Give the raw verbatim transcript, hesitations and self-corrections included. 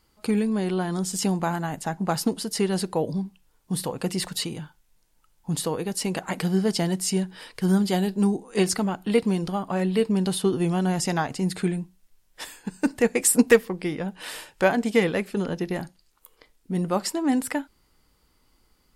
kylling med et eller andet, så siger hun bare nej tak. Hun bare snuser til det, og så går hun. Hun står ikke og diskuterer. Hun står ikke og tænker, ej, kan jeg vide, hvad Janet siger? Kan jeg vide, om Janet nu elsker mig lidt mindre, og er lidt mindre sød ved mig, når jeg siger nej til hendes kylling? Det er jo ikke sådan, det fungerer. Børn, de kan heller ikke finde ud af det der. Men voksne mennesker,